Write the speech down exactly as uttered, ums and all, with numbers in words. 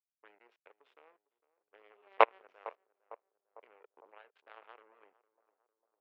previous episode where he was talking about, you know, lifestyle, how to really